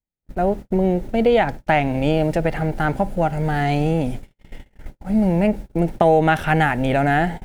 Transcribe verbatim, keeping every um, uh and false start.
แล้วมึงไม่ได้อยากแต่งนี่มึงจะไปทำตามครอบครัวทำไมโอ้ยมึงแม่งมึงโตมาขนาดนี้แล้วนะ